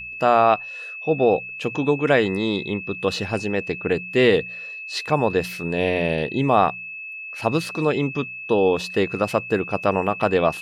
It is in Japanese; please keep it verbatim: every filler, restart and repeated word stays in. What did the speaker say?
たほぼ直後ぐらいにインプットし始めてくれて、しかもですね、今、サブスクのインプットをしてくださってる方の中では